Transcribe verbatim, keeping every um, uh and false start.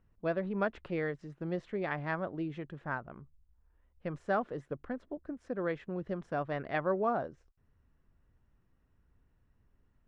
Whether he much cares is the mystery I haven't leisure to fathom. Himself is the principal consideration with himself, and ever was.